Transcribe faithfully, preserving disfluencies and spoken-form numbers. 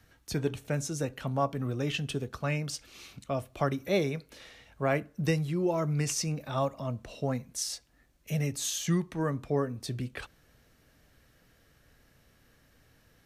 to the defenses that come up in relation to the claims of party A, right, then you are missing out on points. And it's super important to be